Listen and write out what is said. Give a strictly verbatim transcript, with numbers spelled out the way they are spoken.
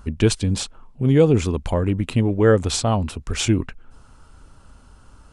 a distance when the others of the party became aware of the sounds of pursuit.